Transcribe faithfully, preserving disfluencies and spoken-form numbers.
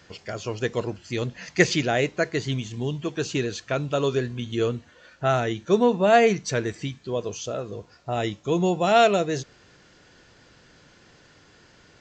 Los casos de corrupción, que si la ETA, que si Mismundo, que si el escándalo del millón. ¡Ay, cómo va el chalecito adosado! ¡Ay, cómo va la des...